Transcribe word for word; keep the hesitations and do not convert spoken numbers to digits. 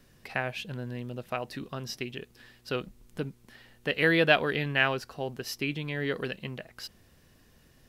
cache and the name of the file to unstage it. So the, the area that we're in now is called the staging area or the index.